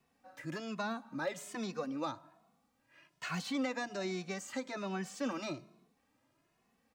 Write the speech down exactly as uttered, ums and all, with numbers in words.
들은 바 말씀이거니와 다시 내가 너희에게 새 계명을 쓰노니